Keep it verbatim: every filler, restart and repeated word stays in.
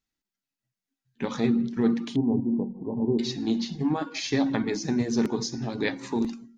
Lauryn Rodkin yagize ati “Barabeshya, ni ikinyoma, Cher ameze neza rwose ntabwo yapfuye.